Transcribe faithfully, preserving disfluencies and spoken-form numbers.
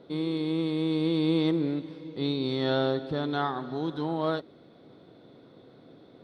إياك نعبد و